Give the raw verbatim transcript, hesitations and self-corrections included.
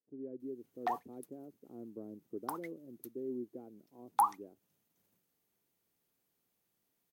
to the Idea to Startup podcast. I'm Brian Scordato, and today we've got an awesome guest.